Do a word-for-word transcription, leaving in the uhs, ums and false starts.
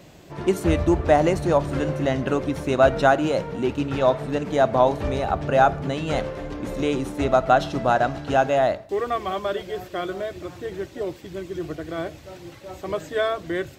इस हेतु पहले से ऑक्सीजन सिलेंडरों की सेवा जारी है, लेकिन ये ऑक्सीजन के अभाव में अपर्याप्त नहीं है, इसलिए इस सेवा का शुभारंभ किया गया है। कोरोना महामारी के इस काल में प्रत्येक व्यक्ति ऑक्सीजन के लिए भटक रहा है। समस्या बेड्स